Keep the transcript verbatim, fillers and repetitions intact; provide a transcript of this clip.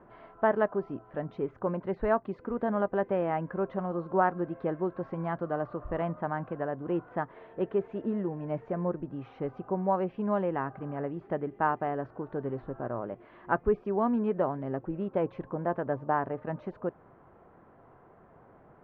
Parla così Francesco, mentre i suoi occhi scrutano la platea, incrociano lo sguardo di chi ha il volto segnato dalla sofferenza ma anche dalla durezza e che si illumina e si ammorbidisce, si commuove fino alle lacrime alla vista del Papa e all'ascolto delle sue parole. A questi uomini e donne, la cui vita è circondata da sbarre, Francesco